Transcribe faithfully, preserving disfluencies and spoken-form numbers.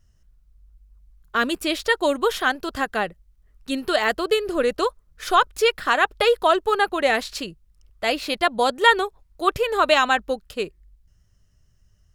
আমি চেষ্টা করব শান্ত থাকার, কিন্তু এতদিন ধরে তো সবচেয়ে খারাপটাই কল্পনা করে আসছি, তাই সেটা বদলানো কঠিন হবে আমার পক্ষে।